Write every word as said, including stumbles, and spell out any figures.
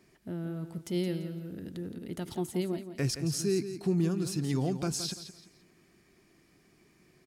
euh, côté euh, de État français. Ouais. Est-ce qu'on sait combien de ces migrants passent